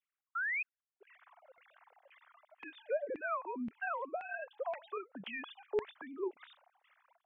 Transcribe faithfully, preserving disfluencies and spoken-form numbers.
This very album, Our Bad, also produced for singles.